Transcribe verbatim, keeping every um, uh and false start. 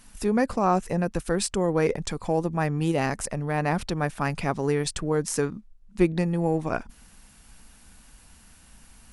threw my cloth in at the first doorway, and took hold of my meat axe and ran after my fine cavaliers towards the Vigna Nuova.